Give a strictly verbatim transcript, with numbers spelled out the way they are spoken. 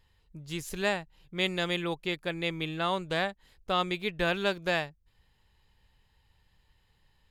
जिसलै में नमें लोकें कन्नै मिलना होंदा ऐ तां मिगी डर लगदा ऐ।